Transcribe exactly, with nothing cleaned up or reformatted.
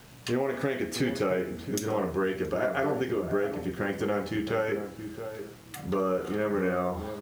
You don't want to crank it too tight because you don't want to break it. But I don't think it would break if you cranked it on too tight. But you never know.